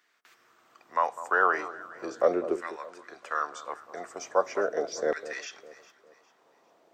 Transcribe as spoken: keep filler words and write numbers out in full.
Mount Frere is underdeveloped in terms of infrastructure and sanitation.